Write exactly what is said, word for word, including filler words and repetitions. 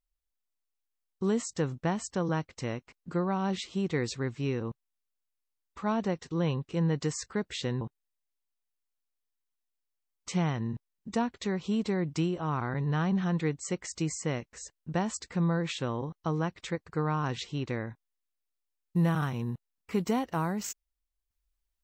List of best electric garage heaters review. Product link in the description. ten. Doctor Heater D R nine sixty-six, Best Commercial, Electric Garage Heater. nine. Cadet R